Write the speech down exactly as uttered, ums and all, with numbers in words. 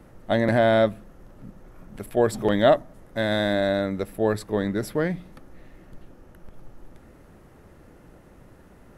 I'm going to have the force going up and the force going this way.